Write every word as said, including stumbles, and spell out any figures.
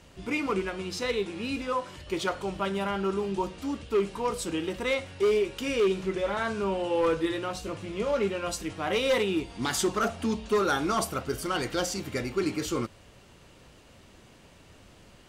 Il primo di una miniserie di video che ci accompagneranno lungo tutto il corso delle tre e che includeranno delle nostre opinioni, dei nostri pareri, ma soprattutto la nostra personale classifica di quelli che sono